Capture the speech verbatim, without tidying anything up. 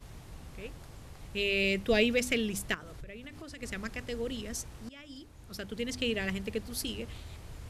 ¿Okay? Eh, tú ahí ves el listado, pero hay una cosa que se llama categorías y ahí, o sea, tú tienes que ir a la gente que tú sigues